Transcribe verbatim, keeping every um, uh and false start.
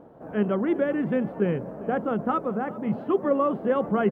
And the rebate is instant. That's on top of Acme's super low sale prices.